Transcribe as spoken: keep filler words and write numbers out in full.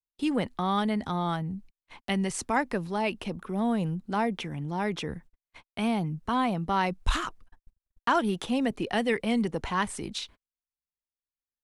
He went on and on, and the spark of light kept growing larger and larger, and by and by, pop! Out he came at the other end of the passage.